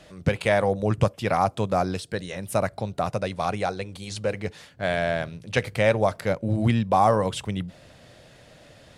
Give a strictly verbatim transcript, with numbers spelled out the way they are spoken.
perché ero molto attirato dall'esperienza raccontata dai vari Allen Ginsberg, eh, Jack Kerouac, Will Burroughs, quindi